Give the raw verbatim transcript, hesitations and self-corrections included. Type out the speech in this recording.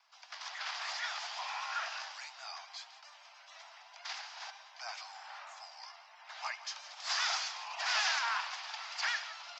Ring out. Battle for light.